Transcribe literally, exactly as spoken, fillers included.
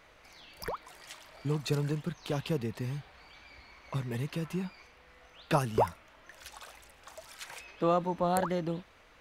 लोग जन्मदिन पर क्या क्या देते हैं और मैंने क्या दिया? गालियां। तो आप उपहार दे दो।